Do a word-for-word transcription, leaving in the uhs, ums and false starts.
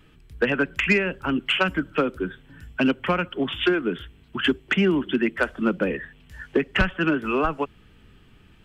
They have a clear, uncluttered focus and a product or service which appeals to their customer base. Their customers love what